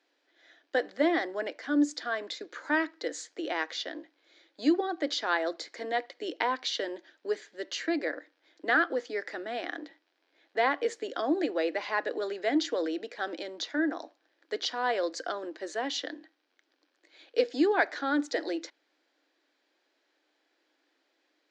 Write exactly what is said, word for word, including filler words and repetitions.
But then, when it comes time to practice the action, you want the child to connect the action with the trigger, not with your command. That is the only way the habit will eventually become internal, the child's own possession. If you are constantly t-